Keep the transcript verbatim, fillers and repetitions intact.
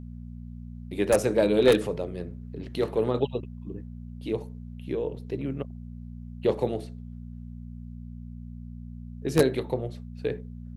Y que está cerca de lo del elfo también. El kiosco, no me acuerdo el nombre. Kios, kios, tenía un nombre. Kioscomus. Ese era el Kioscomus, sí.